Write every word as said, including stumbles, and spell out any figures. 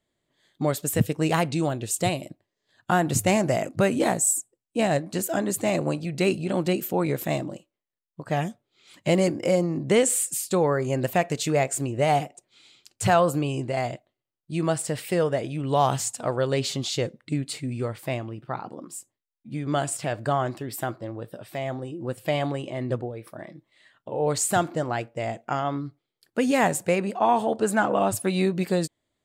More specifically, I do understand. I understand that. But yes, yeah, just understand when you date, you don't date for your family. Okay? And in, in this story, and the fact that you asked me that tells me that you must have felt that you lost a relationship due to your family problems. You must have gone through something with a family, with family and a boyfriend or something like that. Um, but yes, baby, all hope is not lost for you because